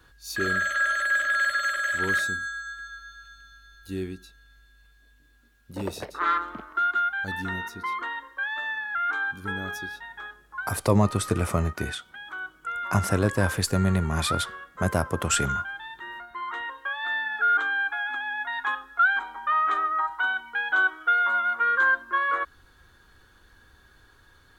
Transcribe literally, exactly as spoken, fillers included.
семь, восемь, девять, десять, одиннадцать, двенадцать. Αυτόματος τηλεφωνητής. Αν θέλετε αφήστε μήνυμά σας μετά από το σήμα.